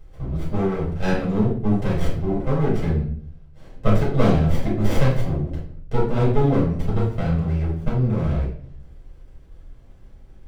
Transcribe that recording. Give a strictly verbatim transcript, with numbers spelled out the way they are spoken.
for animal or vegetable origin, but at last it was settled that they belonged to the family of fungi.